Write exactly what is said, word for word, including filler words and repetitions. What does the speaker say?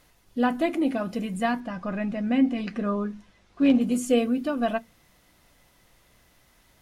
La tecnica utilizzata correntemente è il crawl, quindi di seguito verrà